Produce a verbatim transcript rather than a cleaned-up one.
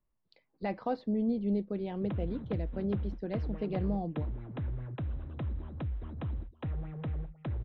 La crosse munie d'une épaulière métallique et la poignée-pistolet sont également en bois.